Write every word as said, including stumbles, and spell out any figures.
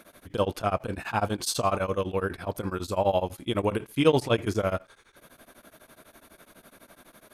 built up and haven't sought out a lawyer to help them resolve, you know, what it feels like is a